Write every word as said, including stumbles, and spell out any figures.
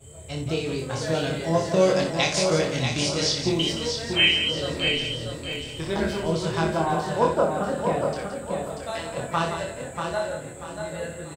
and dairy, as well an author, an expert in business food. We also have the author,